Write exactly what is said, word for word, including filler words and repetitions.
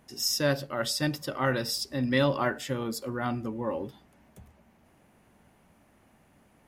set are sent to artists and mail art shows around the world.